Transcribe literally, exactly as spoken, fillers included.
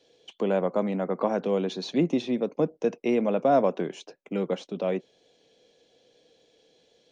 Põleva kaminaga kahetoolises sviidis viivad mõtted eemale päevatööst, lõõgastuda aitab.